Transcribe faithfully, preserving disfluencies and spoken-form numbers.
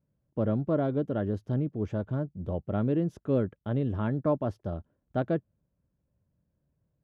परंपरागत राजस्थानी पोशाखांत धोंपरामेरेन स्कर्ट आनी ल्हान टॉप आसता, ताका